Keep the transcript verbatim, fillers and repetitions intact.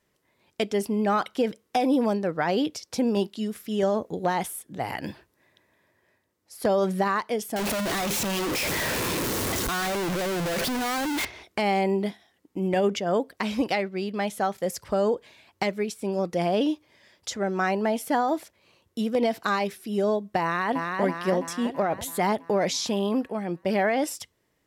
It does not give anyone the right to make you feel less than. So that is something I think I'm really working on. And no joke, I think I read myself this quote every single day to remind myself, even if I feel bad or guilty or upset or ashamed or embarrassed,